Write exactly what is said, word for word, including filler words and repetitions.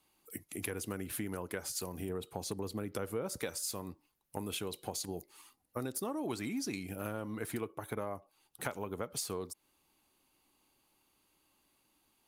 get as many female guests on here as possible, as many diverse guests on, on the show as possible. And it's not always easy. Um, if you look back at our catalogue of episodes,